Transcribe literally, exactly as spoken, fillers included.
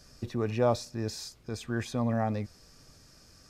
To adjust this, this rear cylinder on the